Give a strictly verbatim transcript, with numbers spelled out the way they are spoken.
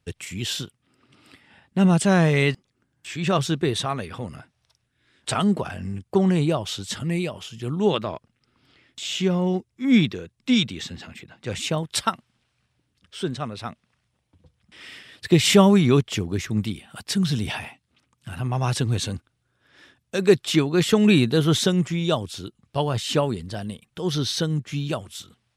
的局势。那么在徐孝嗣被杀了以后呢，掌管宫内要事、城内要事就落到萧玉的弟弟身上去了，叫萧畅，顺畅的畅。这个萧玉有九个兄弟啊，真是厉害啊！他妈妈真会生，那个九个兄弟都是身居要职，包括萧衍在内，都是身居要职